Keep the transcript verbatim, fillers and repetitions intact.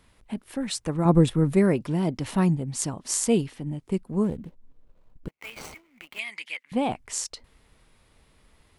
At first the robbers were very glad to find themselves safe in the thick wood, but they soon began to get vexed.